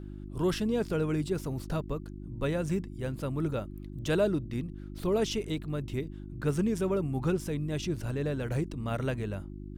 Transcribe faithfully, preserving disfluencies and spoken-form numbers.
रोशनिया चळवळीचे संस्थापक बयाझिद यांचा मुलगा जलालुद्दीन सोळाशे एक मध्ये गझनीजवळ मुघल सैन्याशी झालेल्या लढाईत मारला गेला.